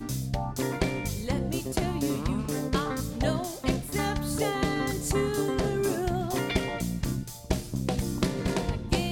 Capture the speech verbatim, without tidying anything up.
Let me tell you, you are no exception to